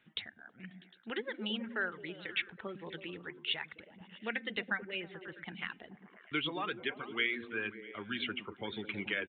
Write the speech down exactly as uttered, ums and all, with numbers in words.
term. What does it mean for a research proposal to be rejected? What are the different ways that this can happen? There's a lot of different ways that a research proposal can get